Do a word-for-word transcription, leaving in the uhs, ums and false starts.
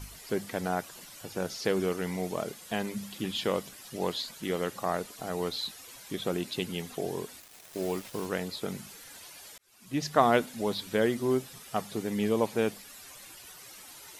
so it can act as a pseudo removal, and Killshot was the other card I was usually changing for all for Ransom. This card was very good up to the middle of the